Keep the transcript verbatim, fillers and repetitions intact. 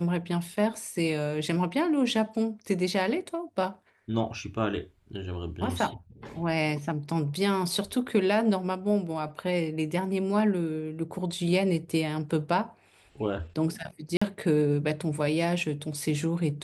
J'aimerais bien faire, c'est, euh, j'aimerais bien aller au Japon. T'es déjà allé toi ou pas? Non, je suis pas allé. J'aimerais bien Moi, aussi. ça, ouais, ça me tente bien. Surtout que là, normalement, bon, après les derniers mois, le, le cours du yen était un peu bas. Ouais. Donc, ça veut dire que bah, ton voyage, ton séjour et